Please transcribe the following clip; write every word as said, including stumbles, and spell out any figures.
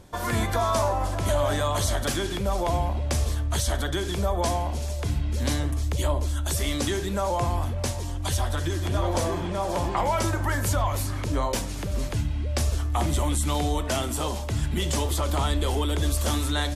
Yo, yo, I shot a dirty now. I shot a dirty now. Mm, yo, I see him dirty now. I shot a dirty now. I want to do the princess. Yo, I'm Jon Snow dancer. Me drop shot in the whole of them stands like.